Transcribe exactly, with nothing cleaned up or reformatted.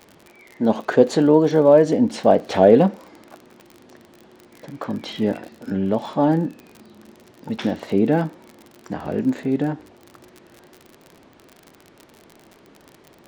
noch kürzer logischerweise, in zwei Teile. Dann kommt hier ein Loch rein mit einer Feder, einer halben Feder.